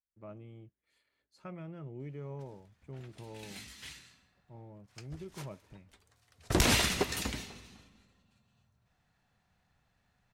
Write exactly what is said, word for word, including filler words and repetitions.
많이 사면은 오히려 좀 더 어, 더 힘들 것 같아.